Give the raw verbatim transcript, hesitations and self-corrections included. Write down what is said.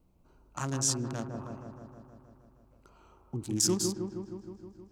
Alle sind dabei. Und Jesus